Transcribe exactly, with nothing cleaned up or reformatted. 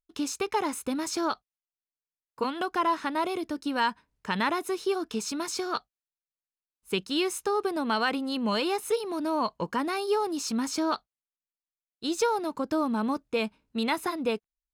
消してから捨てましょう。コンロから離れるときは必ず火を消しましょう。石油ストーブの周りに燃えやすいものを置かないようにしましょう。以上のことを守って皆さんで